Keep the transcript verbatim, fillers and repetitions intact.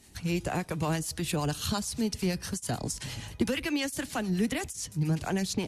het ek 'n baie spesiale gas met wie ek gesels. Die burgemeester van Lourdes, niemand anders nie